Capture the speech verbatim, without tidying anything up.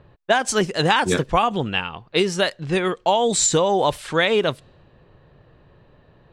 That's like that's yeah. the problem now, is that they're all so afraid of